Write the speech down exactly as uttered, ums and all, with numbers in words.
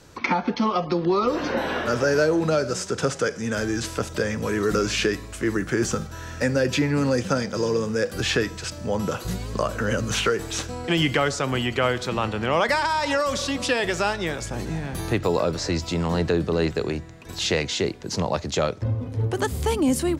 Capital of the world? They, they all know the statistic, you know, there's fifteen, whatever it is, sheep for every person. And they genuinely think, a lot of them, that the sheep just wander, like, around the streets. You know, you go somewhere, you go to London, they're all like, ah, you're all sheep shaggers, aren't you? And it's like, yeah. People overseas generally do believe that we shag sheep. It's not like a joke. But the thing is, we